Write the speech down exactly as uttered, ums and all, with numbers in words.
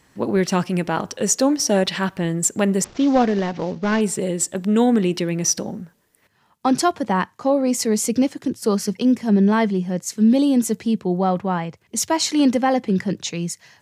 what we were talking about. A storm surge happens when the seawater level rises abnormally during a storm. On top of that, coral reefs are a significant source of income and livelihoods for millions of people worldwide, especially in developing countries,